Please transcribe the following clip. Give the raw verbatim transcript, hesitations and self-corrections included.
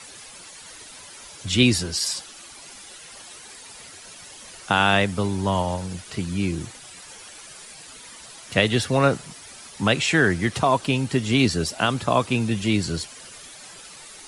Jesus, I belong to you. Okay, just want to make sure you're talking to Jesus. I'm talking to Jesus.